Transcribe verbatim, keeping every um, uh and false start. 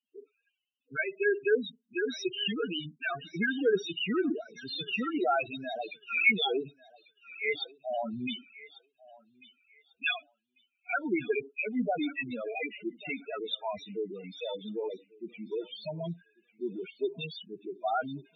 Right? There, there's, there's security. Now, here's where the security lies. The security lies in that, like, I know it's on me. Now, I believe that if everybody in their life would take that responsibility themselves and go, like, if you work for someone, with your fitness, with your body,